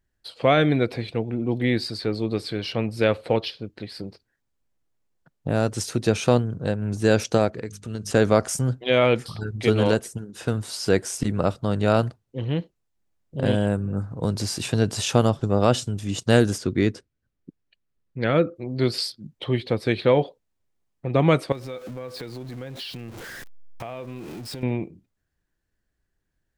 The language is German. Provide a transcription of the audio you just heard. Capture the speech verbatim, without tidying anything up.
Vor allem in der Technologie ist es ja so, dass wir schon sehr fortschrittlich sind. Ja, das tut ja schon ähm, sehr stark exponentiell wachsen. Ja, Vor g- allem so in den genau. letzten fünf, sechs, sieben, acht, neun Jahren. Mhm. Mhm. Ähm, und das, ich finde das schon auch überraschend, wie schnell das so geht. Ja, das tue ich tatsächlich auch. Und damals war es, war es ja so, die Menschen haben, sind